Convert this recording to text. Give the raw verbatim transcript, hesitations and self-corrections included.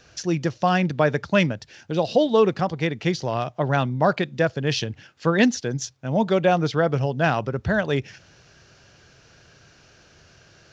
defined by the claimant. There's a whole load of complicated case law around market definition. For instance, I won't go down this rabbit hole now, but apparently